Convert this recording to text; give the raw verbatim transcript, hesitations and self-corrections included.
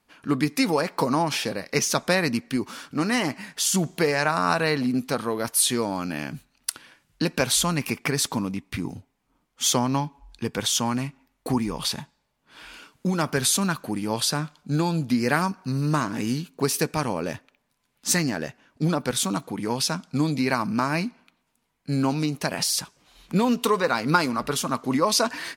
L'obiettivo è conoscere e sapere di più, non è superare l'interrogazione. Le persone che crescono di più sono le persone curiose. Una persona curiosa non dirà mai queste parole. Segnale, una persona curiosa non dirà mai non mi interessa. Non troverai mai una persona curiosa